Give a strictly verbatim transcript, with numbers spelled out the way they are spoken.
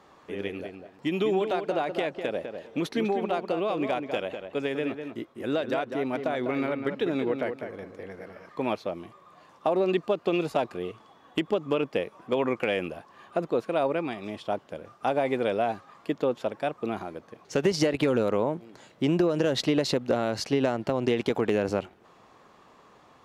ಇದರಿಂದ ಹಿಂದೂ ಓಟ್ ಹಾಕೋದು ಹಾಕಿ ಹಾಕ್ತಾರೆ, ಮುಸ್ಲಿಂ ಓಟ್ ಹಾಕಿದ್ರು ಅವ್ನಿಗೆ ಹಾಕ್ತಾರೆ. ಎಲ್ಲ ಜಾತಿ ಮತ ಇವರನ್ನೆಲ್ಲ ಬಿಟ್ಟು ನನಗೆ ಓಟ್ ಹಾಕ್ತಾರೆ ಅಂತ ಹೇಳಿದ್ದಾರೆ ಕುಮಾರಸ್ವಾಮಿ. ಅವ್ರದ್ದೊಂದು ಇಪ್ಪತ್ತೊಂದ್ರೆ ಸಾಕ್ರಿ, ಇಪ್ಪತ್ತು ಬರುತ್ತೆ ಗೌಡ್ರ ಕಡೆಯಿಂದ, ಅದಕ್ಕೋಸ್ಕರ ಅವರೇ ಮಿನಿಸ್ಟರ್ ಆಗ್ತಾರೆ. ಹಾಗಾಗಿದ್ರಲ್ಲ ಕಿತ್ತೋದ ಸರ್ಕಾರ ಪುನಃ ಆಗುತ್ತೆ. ಸತೀಶ್ ಜಾರಕಿಹೊಳಿ ಅವರು ಹಿಂದೂ ಅಂದರೆ ಅಶ್ಲೀಲ ಶಬ್ದ ಅಶ್ಲೀಲ ಅಂತ ಒಂದು ಹೇಳಿಕೆ ಕೊಟ್ಟಿದ್ದಾರೆ ಸರ್.